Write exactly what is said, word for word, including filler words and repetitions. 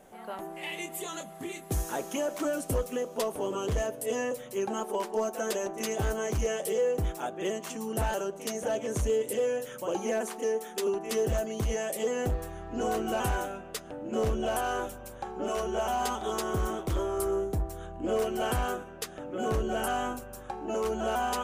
I can't press to clip off on my left ear. If not for quarter that day and I hear it. I've been through a lot of things I can say it. But yesterday, today let me hear it. No lie, no lie, no lie, uh, uh. No lie, no lie, no lie.